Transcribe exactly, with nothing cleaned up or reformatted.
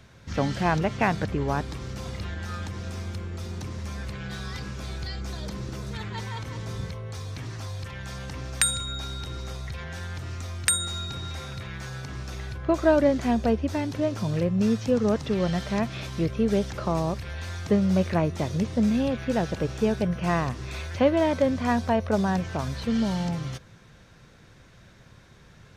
สงครามและการปฏิวัติพวกเราเดินทางไปที่บ้านเพื่อนของเลนนี่ชื่อโรสจัวนะคะอยู่ที่เวสต์คอร์กซึ่งไม่ไกลจากมิสซันเฮดที่เราจะไปเที่ยวกันค่ะใช้เวลาเดินทางไปประมาณสองชั่วโมง